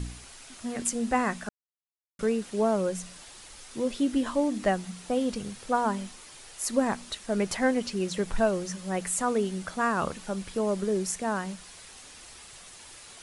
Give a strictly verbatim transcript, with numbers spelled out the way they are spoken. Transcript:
Glancing back on brief woes, will he behold them fading fly, swept from eternity's repose like sullying cloud from pure blue sky?